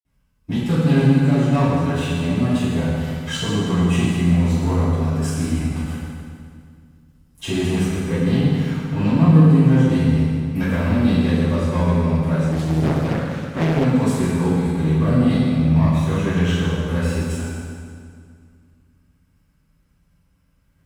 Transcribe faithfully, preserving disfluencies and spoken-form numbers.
Метод наверняка ждал возвращения мальчика, чтобы поручить ему сбор оплаты с клиентов. Через несколько дней у Нума был день рождения. Накануне дядя позвал его на праздник в утро, поэтому после долгих колебаний Нума все же решил отпроситься.